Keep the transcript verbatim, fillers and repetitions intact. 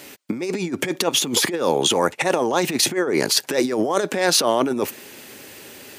Maybe you picked up some skills or had a life experience that you want to pass on in the